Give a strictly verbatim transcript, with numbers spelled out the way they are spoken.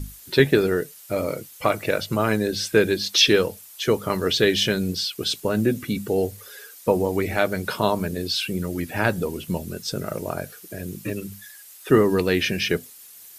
particular uh, podcast, mine, is that it's chill, chill conversations with splendid people. But what we have in common is, you know, we've had those moments in our life, and, and through a relationship,